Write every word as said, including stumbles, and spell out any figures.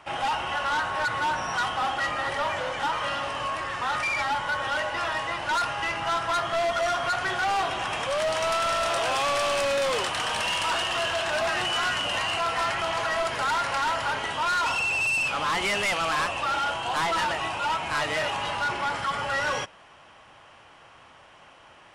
ยืนเลยมามาถ่ายนั่นเลยถ่ายเลย